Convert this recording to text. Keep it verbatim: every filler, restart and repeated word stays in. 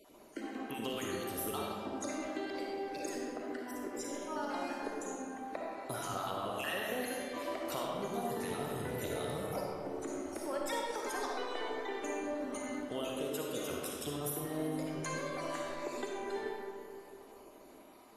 どういういたずら？あれ？考えてないんだ。我真不懂。我ちょっとちょっと聞きますね。